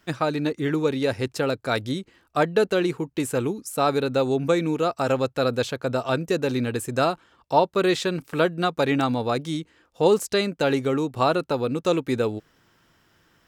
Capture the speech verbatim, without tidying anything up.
ಹಾಲಿನ ಇಳುವರಿಯ ಹೆಚ್ಚಳಕ್ಕಾಗಿ ಅಡ್ಡತಳಿ ಹುಟ್ಟಿಸಲು ಸಾವಿರದ ಒಂಬೈನೂರ ಅರವತ್ತರ ದಶಕದ ಅಂತ್ಯದಲ್ಲಿ ನಡೆಸಿದ ಆಪರೇಷನ್ ಫ್ಲಡ್ನ ಪರಿಣಾಮವಾಗಿ ಹೋಲ್ಸ್ಟೈನ್ ತಳಿಗಳು ಭಾರತವನ್ನು ತಲುಪಿದವು.